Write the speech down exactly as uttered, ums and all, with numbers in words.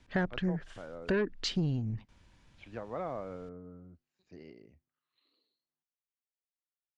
Chapter enfin, thirteen. Je veux dire, voilà, euh, c'est...